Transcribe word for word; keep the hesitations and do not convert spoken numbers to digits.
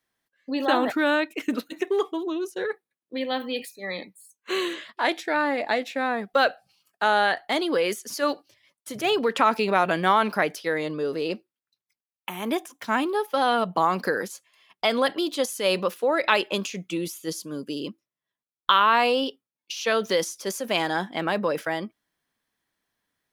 we love soundtrack and like a Little Loser. We love the experience. I try, I try. But uh, anyways, so today we're talking about a non-Criterion movie, and it's kind of uh, bonkers. And let me just say, before I introduce this movie, I showed this to Savannah and my boyfriend.